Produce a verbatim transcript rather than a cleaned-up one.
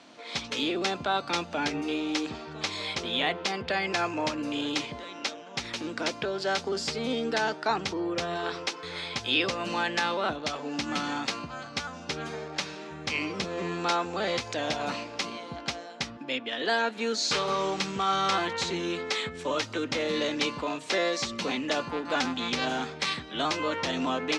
You ain't pa company. Ya denta ina money. Nkatoza kusinga kambura. Iwe mwana wa bahuma. Mm, mamweta. Baby, I love you so much. For today, let me confess. Kwenda kugambia. Longo time I've been